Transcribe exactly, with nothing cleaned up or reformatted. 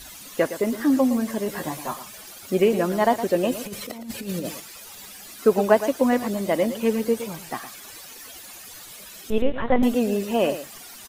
겹든 항복문서를 받아서 이를 명나라 조정에 제출한 뒤에 조공과 책봉을 받는다는 계획을 세웠다. 이를 받아내기 위해